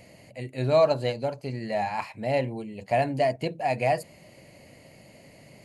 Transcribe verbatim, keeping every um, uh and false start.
الإدارة زي إدارة الأحمال والكلام ده تبقى جهاز